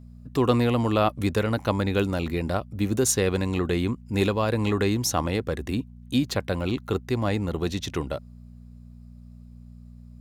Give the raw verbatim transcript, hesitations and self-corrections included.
രാജ്യത്തുടനീളമുള്ള വിതരണ കമ്പനികൾ നൽകേണ്ട വിവിധ സേവനങ്ങളുടെയും നിലവാരങ്ങളുടെയും സമയപരിധി ഈ ചട്ടങ്ങളിൽ കൃത്യമായി നിർവചിച്ചിട്ടുണ്ട്.